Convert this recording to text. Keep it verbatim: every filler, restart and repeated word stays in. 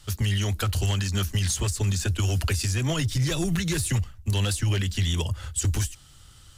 millions quatre-vingt-dix-neuf mille soixante-dix-sept euros précisément et qu'il y a obligation d'en assurer l'équilibre. Ce postulat